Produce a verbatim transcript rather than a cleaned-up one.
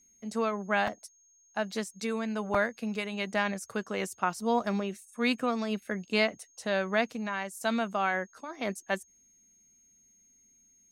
into a rut of just doing the work and getting it done as quickly as possible. And we frequently forget to recognize some of our clients as